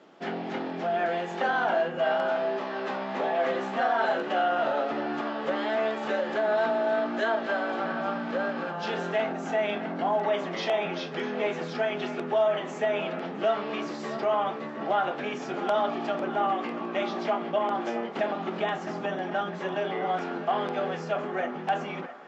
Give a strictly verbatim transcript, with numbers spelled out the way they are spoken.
Where is the love? Where is the love? Where is the love? The love, the love. Just ain't the same, always will change. New days are strange, is the word insane. Love and peace is strong, while the peace of love we don't belong. Nations dropping bombs, chemical gases filling lungs and little ones. Ongoing suffering as you